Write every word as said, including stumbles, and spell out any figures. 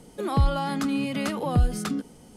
All I needed was